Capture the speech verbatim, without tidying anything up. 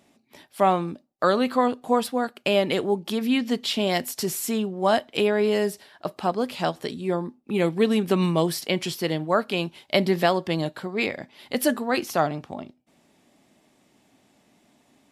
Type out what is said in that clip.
from early cor- coursework, and it will give you the chance to see what areas of public health that you're, you know, really the most interested in working and developing a career. It's a great starting point.